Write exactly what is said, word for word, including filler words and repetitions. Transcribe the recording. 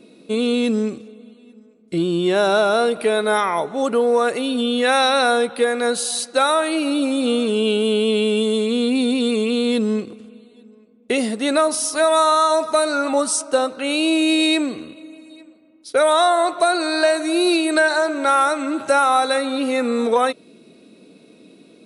إياك نعبد وإياك نستعين اهدنا الصراط المستقيم صراط الذين أنعمت عليهم غير